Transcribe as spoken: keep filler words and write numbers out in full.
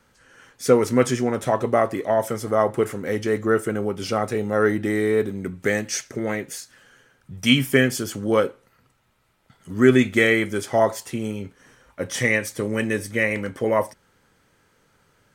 So as much as you want to talk about the offensive output from A J Griffin and what DeJounte Murray did and the bench points, defense is what really gave this Hawks team a chance to win this game and pull off